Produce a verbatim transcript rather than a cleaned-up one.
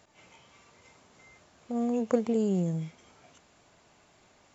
ой блин